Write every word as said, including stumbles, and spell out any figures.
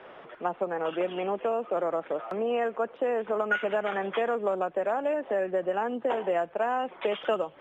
Más o menos diez minutos horrorosos. A mí el coche solo me quedaron enteros los laterales, el de delante, el de atrás, que es todo.